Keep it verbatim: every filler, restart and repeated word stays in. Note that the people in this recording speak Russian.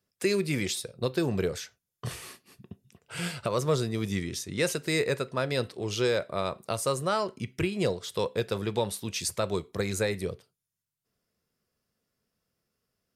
Ты удивишься, но ты умрешь. А возможно, не удивишься. Если ты этот момент уже э, осознал и принял, что это в любом случае с тобой произойдет,